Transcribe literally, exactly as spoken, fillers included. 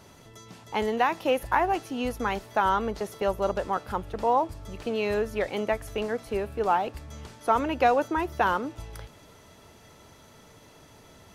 And in that case, I like to use my thumb. It just feels a little bit more comfortable. You can use your index finger too if you like. So I'm going to go with my thumb.